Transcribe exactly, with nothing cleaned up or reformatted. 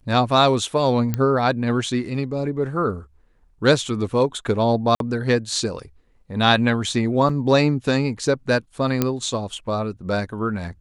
Now, if I was following her, I'd never see anybody but her. Rest of the folks could all bob their heads silly, and I'd never see one blamed thing except that funny little soft spot at the back of her neck.